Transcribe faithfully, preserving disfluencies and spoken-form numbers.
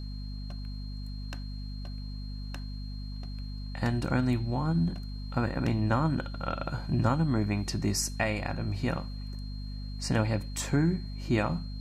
And only one, I mean none, uh, none are moving to this A atom here. So now we have two here,